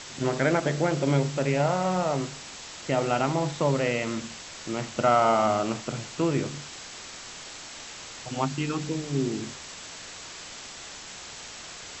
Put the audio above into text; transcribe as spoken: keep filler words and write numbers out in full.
Macarena, te cuento, me gustaría que habláramos sobre nuestra, nuestros estudios. ¿Cómo ha sido tu,